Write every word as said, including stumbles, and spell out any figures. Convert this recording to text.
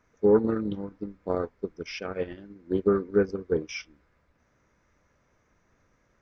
former northern part of the Cheyenne River Reservation.